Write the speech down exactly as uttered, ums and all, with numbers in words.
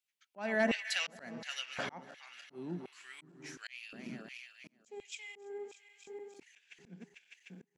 While you're at it, tell a friend. Tell them hop on the Boo Crew train.